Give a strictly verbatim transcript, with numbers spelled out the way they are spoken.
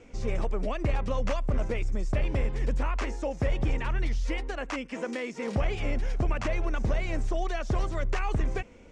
Shit, hoping one day I blow up from the basement. Statement, the top is so vacant. I don't hear shit that I think is amazing. Waiting for my day when I'm playing sold out shows for a thousand.